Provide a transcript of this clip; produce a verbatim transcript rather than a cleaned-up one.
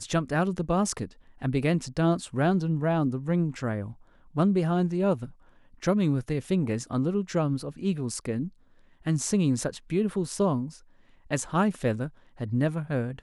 jumped out of the basket and began to dance round and round the ring trail, one behind the other, drumming with their fingers on little drums of eagle skin, and singing such beautiful songs as High Feather had never heard.